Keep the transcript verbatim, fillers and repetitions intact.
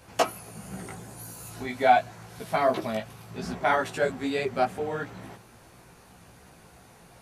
we've got the power plant. This is a Power Stroke V eight by Ford.